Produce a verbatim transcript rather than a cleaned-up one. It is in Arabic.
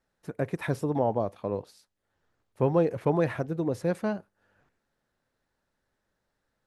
اكيد هيصطادوا مع بعض خلاص. فهم ي- فهم يحددوا مسافة.